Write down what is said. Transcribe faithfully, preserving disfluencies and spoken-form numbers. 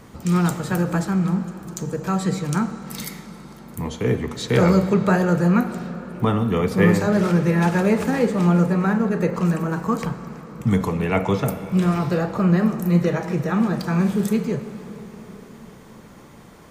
No, las cosas que pasan no. Tú que estás obsesionado. No sé, yo qué sé. Todo es culpa de los demás. Bueno, yo a veces... Tú no sabes dónde tiene la cabeza y somos los demás los que te escondemos las cosas. ¿Me escondí las cosas? No, no te las escondemos, ni te las quitamos, están en su sitio.